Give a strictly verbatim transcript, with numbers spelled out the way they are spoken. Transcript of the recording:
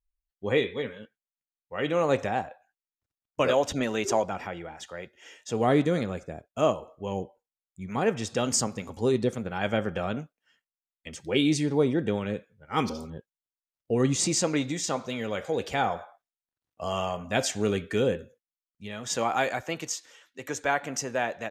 wait, wait a minute. Why are you doing it like that? But ultimately, it's all about how you ask, right? So why are you doing it like that? Oh, well, you might have just done something completely different than I've ever done. And it's way easier the way you're doing it than I'm doing it. Or you see somebody do something, you're like, holy cow, um, that's really good. You know, so I, I think it's it goes back into that that